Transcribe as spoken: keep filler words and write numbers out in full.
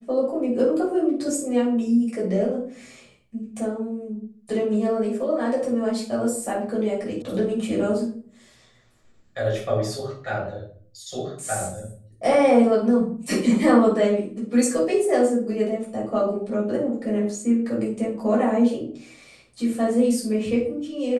falou comigo. Eu nunca fui muito assim, amiga dela. Então, pra mim, ela nem falou nada também. Eu acho que ela sabe que eu não ia acreditar. Toda mentirosa. Cara de pau e surtada. Surtada. É, ela não. Ela deve. Por isso que eu pensei, essa guria deve estar com algum problema, porque não é possível que alguém tenha coragem de fazer isso, mexer com dinheiro.